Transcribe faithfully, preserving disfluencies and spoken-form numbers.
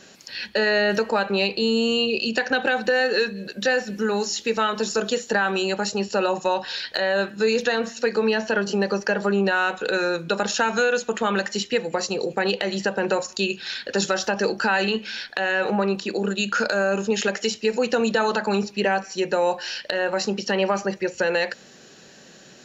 Dokładnie. I, i tak naprawdę jazz, blues śpiewałam też z orkiestrami, właśnie solowo. Wyjeżdżając z swojego miasta rodzinnego, z Garwolina do Warszawy, rozpoczęłam lekcję śpiewu właśnie u pani Eli Zapędowskiej, też warsztaty u Kai, u Moniki Urlik, również lekcję śpiewu i to mi dało taką inspirację do właśnie pisania własnych piosenek.